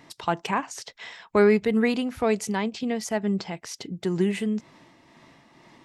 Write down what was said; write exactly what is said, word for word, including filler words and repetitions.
podcast, where we've been reading Freud's nineteen oh seven text, Delusions.